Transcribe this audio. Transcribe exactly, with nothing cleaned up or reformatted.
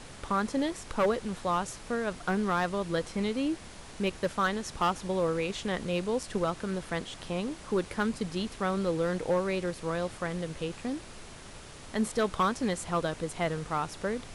Pontanus, poet and philosopher of unrivaled Latinity, make the finest possible oration at Naples to welcome the French king, who had come to dethrone the learned orator's royal friend and patron? And still Pontanus held up his head and prospered.